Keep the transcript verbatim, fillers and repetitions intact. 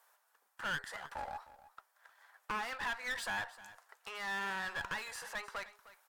For example, I am happier set, and I used to think, like,